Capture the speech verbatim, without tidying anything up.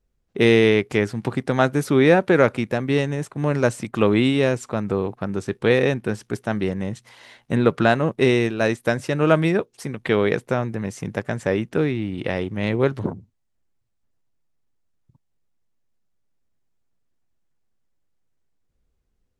eh, que es un poquito más de subida, pero aquí también es como en las ciclovías cuando, cuando se puede, entonces pues también es en lo plano. Eh, la distancia no la mido, sino que voy hasta donde me sienta cansadito y ahí me devuelvo.